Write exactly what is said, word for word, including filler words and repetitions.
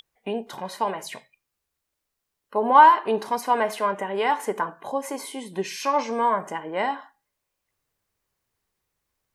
une transformation. Pour moi, une transformation intérieure, c'est un processus de changement intérieur